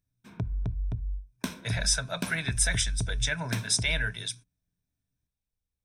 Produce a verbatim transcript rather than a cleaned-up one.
It has some upgraded sections, but generally the standard is